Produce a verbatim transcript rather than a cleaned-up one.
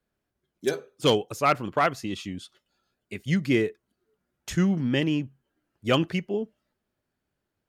Yep. So aside from the privacy issues, if you get too many young people